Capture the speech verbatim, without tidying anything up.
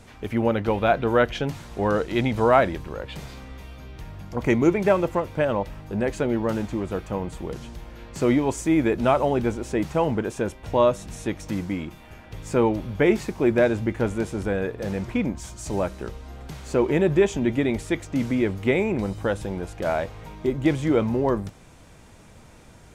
if you want to go that direction, or any variety of directions. Okay, moving down the front panel, the next thing we run into is our tone switch. So you will see that not only does it say tone, but it says plus six D B. So basically that is because this is a, an impedance selector. So in addition to getting six D B of gain when pressing this guy, it gives you a more